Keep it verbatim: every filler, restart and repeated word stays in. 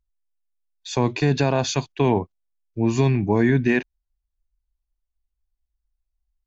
Соке жарашыктуу, узун бою дер.